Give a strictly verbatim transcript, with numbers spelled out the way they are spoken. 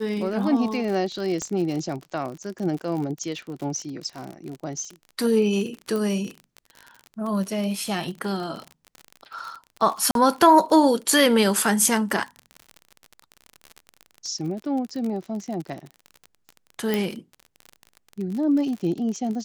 对，我的问题对然后你来说也是你联想不到，这可能跟我们接触的东西有差有关系。对对，然后我再想一个，哦，什么动物最没有方向感？什么动物最没有方向感？对，有那么一点印象，但是